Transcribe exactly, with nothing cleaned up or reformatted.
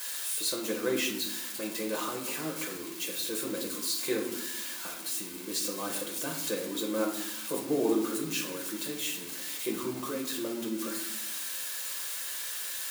for some generations, maintained a high character in Winchester for medical skill, and the Mister Lyford of that day was a man of more than provincial reputation, in whom great London